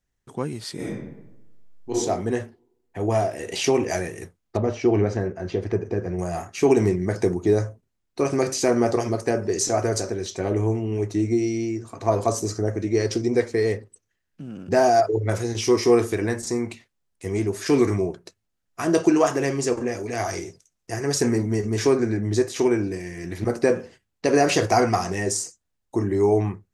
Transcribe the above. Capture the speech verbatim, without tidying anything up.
كويس يعني. بص يا عمنا، هو الشغل يعني طبيعه الشغل مثلا انا شايف ثلاث ثلاث انواع شغل من مكتب وكده. تروح المكتب تشتغل، ما تروح مكتب الساعه ثمان ساعات اللي تشتغلهم وتيجي تخلص تاسكك وتيجي تشوف دنيتك في ايه. مم. ده مثلا شغل شغل الفريلانسنج جميل. وفي شغل الريموت عندك كل واحده لها ميزه ولها ولها عيب. يعني مثلا من من من شغل ميزات الشغل اللي في المكتب، انت يا باشا بتتعامل مع ناس كل يوم.